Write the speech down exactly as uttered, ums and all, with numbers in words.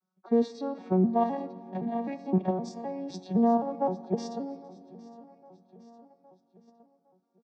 Crystal from light and everything else I used to know about crystal.